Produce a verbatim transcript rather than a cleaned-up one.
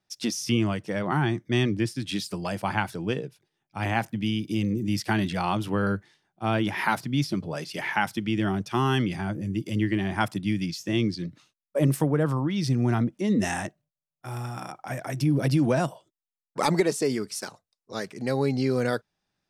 It's just seeing like, all right, man, this is just the life I have to live. I have to be in these kind of jobs where uh, you have to be someplace. You have to be there on time. You have, and, the, and you're going to have to do these things. And and for whatever reason, when I'm in that, uh, I, I do I do well. I'm going to say you excel. Like knowing you and our